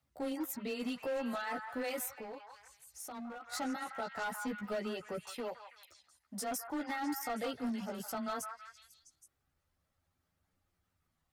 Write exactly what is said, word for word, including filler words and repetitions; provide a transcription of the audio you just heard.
क्वीन्सबेरीको मार्क्वेसको संरक्षणमा प्रकाशित गरिएको थियो, जसको नाम सधैँ उनीहरूसँग